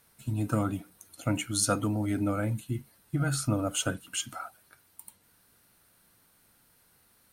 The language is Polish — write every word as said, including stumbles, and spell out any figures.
— I nie doli — wtrącił z zadumą jednoręki i westchnął na wszelki przypadek.